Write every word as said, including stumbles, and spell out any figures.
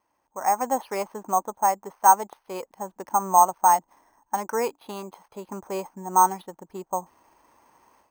Wherever this race is multiplied, the savage state has become modified, and a great change has taken place in the manners of the people.